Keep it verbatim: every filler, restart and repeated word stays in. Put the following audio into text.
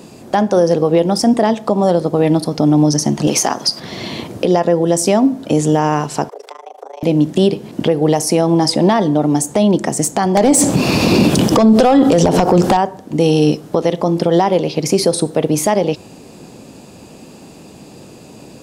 tanto desde el gobierno central como de los gobiernos autónomos descentralizados. La regulación es la facultad de emitir regulación nacional, normas técnicas, estándares. Control es la facultad de poder controlar el ejercicio, supervisar el ejercicio